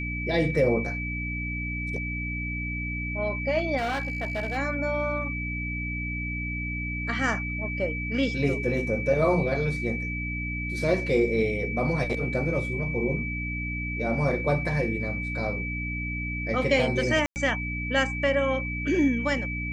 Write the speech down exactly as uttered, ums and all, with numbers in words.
Y ahí te bota. Ok, ya va, que está cargando. Ajá, ok, listo. Listo, listo. Entonces vamos a jugar lo siguiente. Tú sabes que eh, vamos a ir preguntándonos uno por uno y vamos a ver cuántas adivinamos cada uno. A ver Ok, qué tan bien. entonces, o sea, las, pero, bueno,